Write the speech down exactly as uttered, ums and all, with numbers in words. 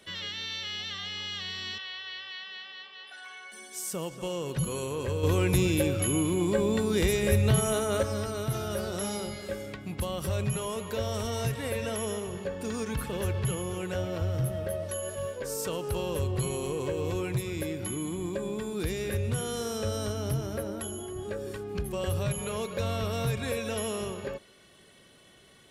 सब गणी हुए ना बाहन गारेण दुर्घटना सब गणी हुए ना बाहन गारेण